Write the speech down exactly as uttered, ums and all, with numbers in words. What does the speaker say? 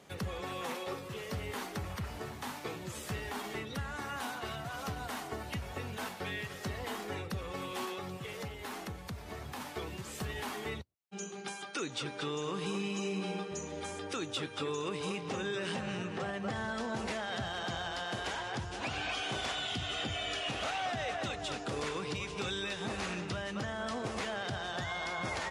तुझको ही तुझको ही दुल्हन बनाऊंगा, तुझको ही दुल्हन बनाऊंगा।